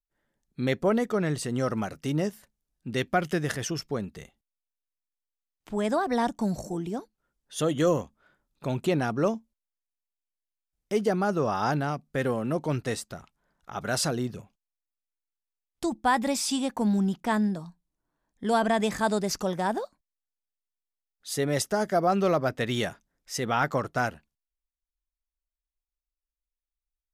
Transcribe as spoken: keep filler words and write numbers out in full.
Me pone con el señor Martínez, de parte de Jesús Puente. ¿Puedo hablar con Julio? Soy yo. ¿Con quién hablo? He llamado a Ana, pero no contesta. Habrá salido. Tu padre sigue comunicando. ¿Lo habrá dejado descolgado? Se me está acabando la batería. Se va a cortar.